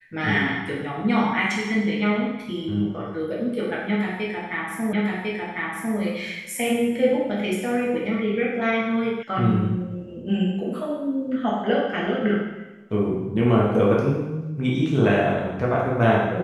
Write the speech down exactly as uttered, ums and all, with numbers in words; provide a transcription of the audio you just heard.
mà Ừm. kiểu nhóm nhỏ ai chơi thân với nhau ấy, thì Ừm. bọn tớ vẫn kiểu gặp nhau cà phê cà pháo xong rồi nhau cà phê cà pháo xong rồi xem Facebook và thấy story của nhau thì reply thôi, còn Ừm. ừ, cũng không họp lớp cả lớp được. Ừ, nhưng mà tớ vẫn nghĩ là các bạn cấp ba rất